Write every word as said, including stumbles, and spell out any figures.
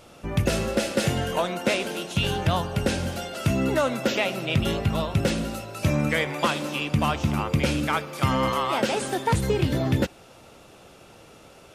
Con te vicino non c'è nemico che mai ti possa minacciare. E adesso tastierina.